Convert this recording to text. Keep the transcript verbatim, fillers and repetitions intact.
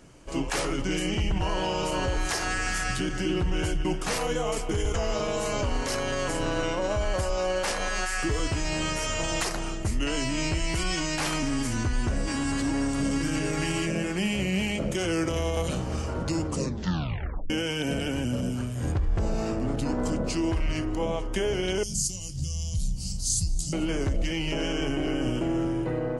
तू कर दे ईमान जे दिल में दुखाया तेरा कभी नहीं देनी केड़ा दुख दुख चोली पाके साडा सुख ले गई है।